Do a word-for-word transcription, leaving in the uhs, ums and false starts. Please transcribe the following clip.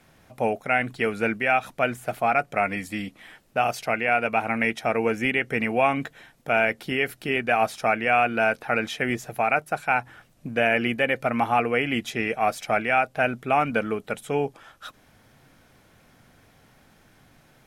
په اوکراین کې یو ځل بیا خپل سفارت پرانیزي. د استرالیا د بهرنی چارو وزیر پینی وانګ په کیف کې د استرالیا له تړل شوی سفارت څخه د لیدنې پر مهال ویلي چې استرالیا تل پلان درلود ترڅو